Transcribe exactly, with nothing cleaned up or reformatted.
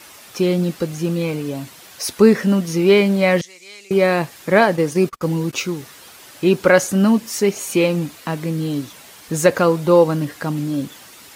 Тени подземелья, вспыхнут звенья ожерелья, рады зыбкому лучу, и проснутся семь огней, заколдованных камней.